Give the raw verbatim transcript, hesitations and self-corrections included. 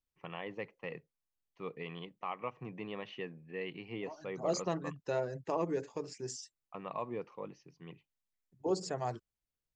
فانا عايزك ت... ت... يعني تعرفني الدنيا ماشيه ازاي، ايه هي اه انت السايبر اصلا اصلا. انت انت ابيض خالص لسه. انا ابيض خالص يا زميلي. بص يا معلم،